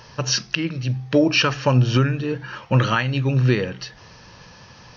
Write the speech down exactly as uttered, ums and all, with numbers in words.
gegen die Botschaft von Sünde und Reinigung wehrt.